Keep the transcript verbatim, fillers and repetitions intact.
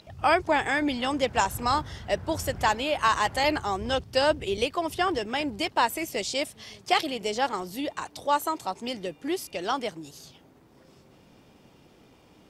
un virgule un million de déplacements pour cette année à Athènes en octobre et il est confiant de même dépasser ce chiffre car il est déjà rendu à trois cent trente mille de plus que l'an dernier.